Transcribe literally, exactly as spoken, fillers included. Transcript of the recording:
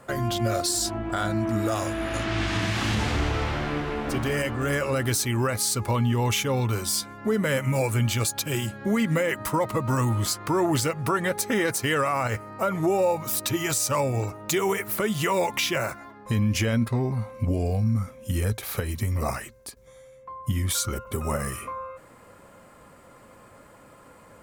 kindness, and love. Today, a great legacy rests upon your shoulders. We make more than just tea. We make proper brews. Brews that bring a tear to your eye and warmth to your soul. Do it for Yorkshire. In gentle, warm, yet fading light, you slipped away.